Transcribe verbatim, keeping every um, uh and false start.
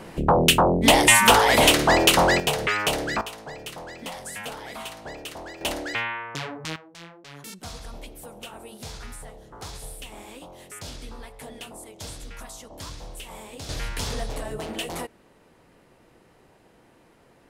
Let's ride. Let's ride. Bubblegum pink Ferrari, yeah, I'm so bossy. Speeding like Alonso just to crush your party. People are going loco.